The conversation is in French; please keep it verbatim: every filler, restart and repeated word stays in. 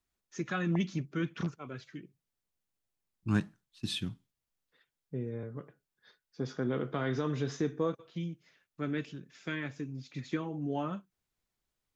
c'est quand même lui qui peut tout faire basculer. Ouais, c'est sûr. Et euh, ouais. Ce serait là. Par exemple, je sais pas qui va mettre fin à cette discussion, moi